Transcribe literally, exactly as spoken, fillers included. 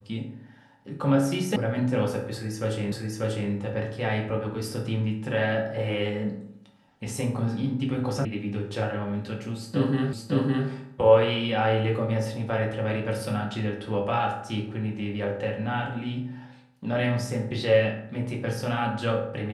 Come assistant sicuramente la cosa più soddisfacente, soddisfacente perché hai proprio questo team di tre e, e sei in, cos- in- tipo in costante devi doggiare al momento giusto, Mhm, giusto. mhm. Poi hai le combinazioni varie tra i vari personaggi del tuo party, quindi devi alternarli. Non è un semplice metti il personaggio, premi